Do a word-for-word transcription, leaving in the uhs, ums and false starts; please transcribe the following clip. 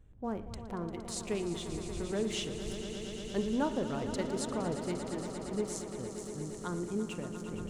White found it strangely ferocious, and another writer described it as listless and uninteresting.